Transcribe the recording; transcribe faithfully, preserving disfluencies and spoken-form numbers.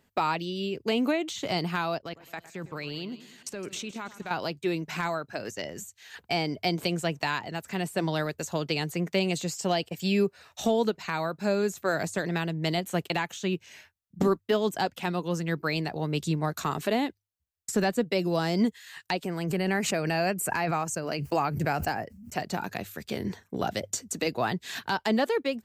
body language and how it like affects your brain. So she talks about like doing power poses and and things like that. And that's kind of similar with this whole dancing thing. It's just to like, if you hold a power pose for a certain amount of minutes, like it actually b- builds up chemicals in your brain that will make you more confident. So that's a big one. I can link it in our show notes. I've also like blogged about that TED Talk. I freaking love it. It's a big one. Uh, another big